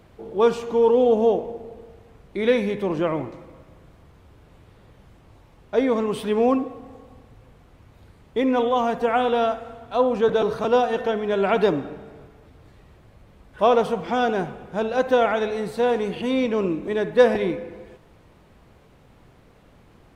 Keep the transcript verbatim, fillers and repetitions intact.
واشكروه إليه ترجعون. أيها المسلمون، إن الله تعالى أوجد الخلائق من العدم. قال سبحانه: هل أتى على الإنسان حين من الدهر